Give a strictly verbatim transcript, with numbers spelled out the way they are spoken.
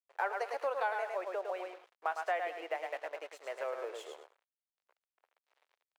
আৰু তেখেতৰ কাৰণে হয়তো মই মাষ্টাৰ ডিগ্ৰীত আহি মেথমেটিক্স মেজৰ লৈছোঁ